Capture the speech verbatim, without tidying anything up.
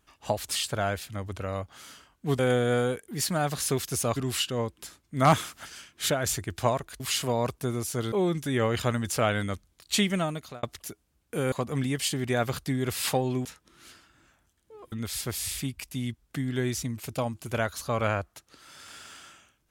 Haftstreifen oben dran. Wo der, wie man einfach so auf der Sache draufsteht. Na, scheiße geparkt, aufschwarten, dass er... Und ja, ich habe mit so einer noch die Scheiben angeklebt. Äh, am liebsten würde ich einfach die Türen voll auf. Eine verfickte Bühle in seinem verdammten Dreckskarren hat.